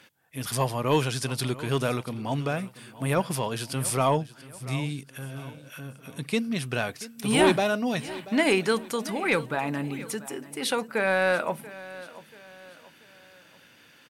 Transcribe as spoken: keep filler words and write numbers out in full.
In het geval van Rosa zit er natuurlijk heel duidelijk een man bij. Maar in jouw geval is het een vrouw die uh, uh, een kind misbruikt. Dat ja. hoor je bijna nooit. Nee, dat, dat hoor je ook bijna niet. Het, het is ook... Uh, of...